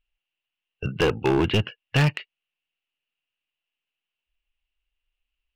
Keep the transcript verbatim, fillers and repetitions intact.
Да будет так.